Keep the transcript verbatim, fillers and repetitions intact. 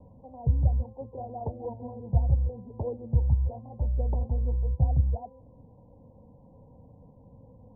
Maria não controla o hormônio, várias mãos de olho no esquema do fenômeno, brutalidade.